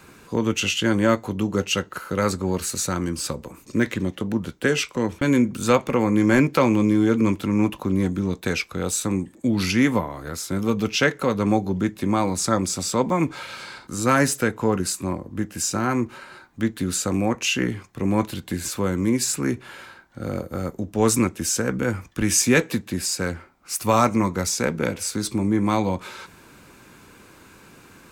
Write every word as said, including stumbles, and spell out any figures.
hodočašće jedan jako dugačak razgovor sa samim sobom. Nekima to bude teško. Meni zapravo ni mentalno ni u jednom trenutku nije bilo teško. Ja sam uživao, ja sam jedva dočekao da mogu biti malo sam sa sobom. Zaista je korisno biti sam, biti u samoći, promotriti svoje misli, upoznati sebe, prisjetiti se stvarnoga sebe, jer svi smo mi malo